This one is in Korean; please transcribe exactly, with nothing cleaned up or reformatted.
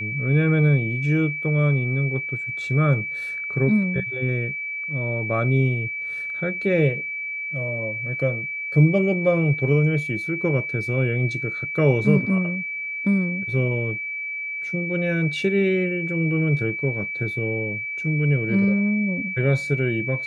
왜냐면은 이 주 동안 있는 것도 좋지만 음, 그렇게 어 많이 할 게 어 그러니까 금방금방 돌아다닐 수 있을 것 같아서 여행지가 가까워서 음, 다. 음, 음, 그래서 충분히 한 칠 일 정도면 될 것 같아서 충분히 우리가 음. 베가스를 이 박